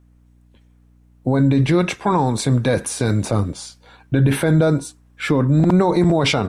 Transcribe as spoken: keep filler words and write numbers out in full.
When the judge pronounced him death sentence, the defendant showed no emotion.